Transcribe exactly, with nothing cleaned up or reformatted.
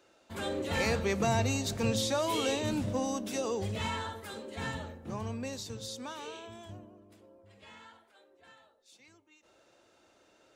Everybody's consoling poor Joe. Gonna miss her smile.